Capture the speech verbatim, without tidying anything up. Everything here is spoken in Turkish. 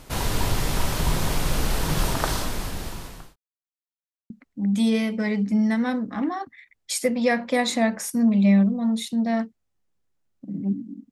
diye böyle dinlemem ama işte bir Yak Gel şarkısını biliyorum. Onun dışında